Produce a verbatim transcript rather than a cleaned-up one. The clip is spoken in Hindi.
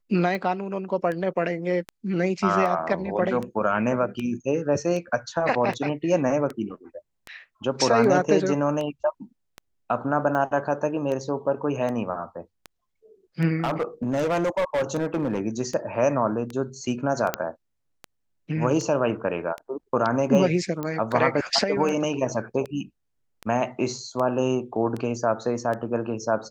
नए कानून उनको पढ़ने पड़ेंगे, नई चीजें याद हाँ, करनी वो जो पड़ेंगी। पुराने वकील थे, वैसे एक अच्छा अपॉर्चुनिटी है नए वकीलों के लिए। जो सही पुराने बात है थे जो। जिन्होंने एकदम अपना बना रखा था कि मेरे से ऊपर कोई है नहीं वहां पे, हम्म। अब नए वालों को अपॉर्चुनिटी मिलेगी, जिसे है नॉलेज, जो सीखना चाहता है हम्म। वही सरवाइव करेगा। तो पुराने गए, वही सरवाइव अब वहां पे करेगा, जाके सही वो ये बात है। नहीं कह सकते कि मैं इस वाले कोड के हिसाब से, इस आर्टिकल के हिसाब से